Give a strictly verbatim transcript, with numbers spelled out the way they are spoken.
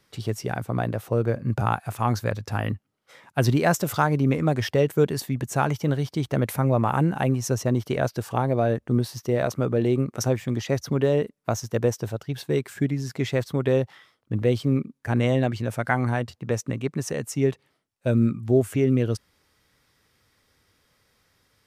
die ich jetzt hier einfach mal in der Folge ein paar Erfahrungswerte teilen. Also die erste Frage, die mir immer gestellt wird, ist, wie bezahle ich den richtig? Damit fangen wir mal an. Eigentlich ist das ja nicht die erste Frage, weil du müsstest dir erstmal überlegen, was habe ich für ein Geschäftsmodell? Was ist der beste Vertriebsweg für dieses Geschäftsmodell? Mit welchen Kanälen habe ich in der Vergangenheit die besten Ergebnisse erzielt? Ähm, wo fehlen mir Ressourcen?